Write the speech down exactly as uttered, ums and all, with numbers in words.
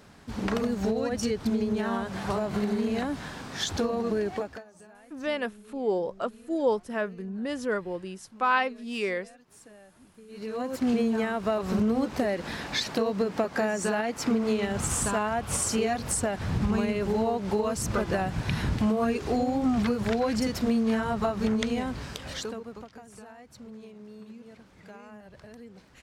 выводит меня вовне, чтобы показать. Been a fool, a fool to have been miserable these five years. Берет меня вовнутрь, чтобы показать мне сад сердца моего Господа. Мой ум выводит меня вовне, чтобы показать мне мир.